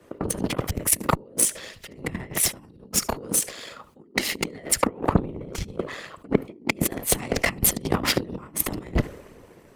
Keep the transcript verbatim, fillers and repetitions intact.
Traffic-Kurs für den Gehaltsverhandlungskurs und für die Let's Grow Community. Und in dieser Zeit kannst du dich auch für eine Mastermind